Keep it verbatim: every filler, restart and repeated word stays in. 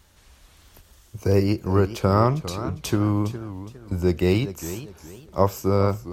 They returned to the gates of the